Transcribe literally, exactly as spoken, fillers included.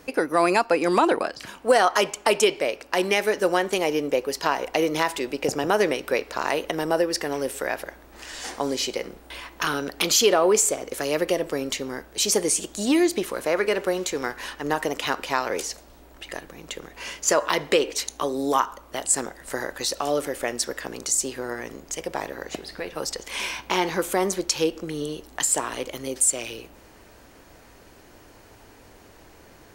baker growing up, but your mother was. Well, I, I did bake. I never, the one thing I didn't bake was pie. I didn't have to because my mother made great pie and my mother was going to live forever. Only she didn't. Um, and she had always said, if I ever get a brain tumor, she said this years before, if I ever get a brain tumor, I'm not going to count calories. She got a brain tumor. So I baked a lot that summer for her because all of her friends were coming to see her and say goodbye to her. She was a great hostess. And her friends would take me aside and they'd say,